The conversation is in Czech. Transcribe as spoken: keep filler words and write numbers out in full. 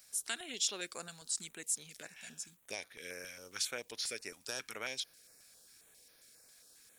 stane, že člověk onemocní plicní hypertenzí? Tak ve své podstatě u té prvé